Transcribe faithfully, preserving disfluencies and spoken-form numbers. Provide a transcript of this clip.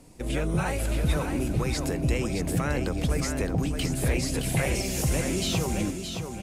If your life help me waste a day and find a place that we can face to face, let me show you